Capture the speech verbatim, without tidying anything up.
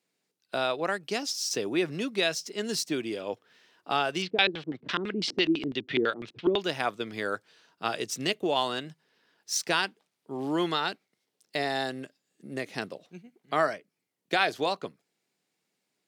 uh, what our guests say. We have new guests in the studio. Uh, these guys are from Comedy City in De Pere. I'm thrilled to have them here. Uh, it's Nick Wallen, Scott Rumat, and Nick Hendel. Mm-hmm. All right. Guys, welcome.